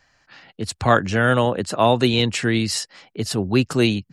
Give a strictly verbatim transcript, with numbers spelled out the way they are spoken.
It's part journal. It's all the entries. It's a weekly